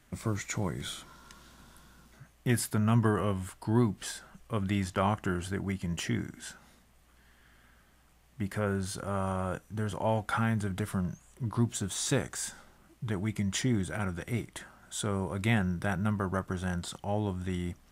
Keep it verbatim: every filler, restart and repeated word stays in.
the first choice. It's the number of groups of these doctors that we can choose. Because uh, there's all kinds of different groups of six that we can choose out of the eight. So again, that number represents all of the